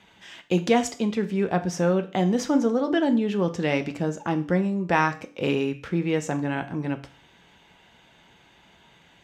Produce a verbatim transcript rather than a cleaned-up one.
a guest interview episode, and this one's a little bit unusual today because I'm bringing back a previous, I'm gonna, I'm gonna